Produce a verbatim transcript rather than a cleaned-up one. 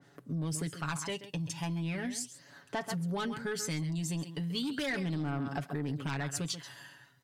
mostly plastic, in ten years. That's one person using the bare minimum of grooming products, which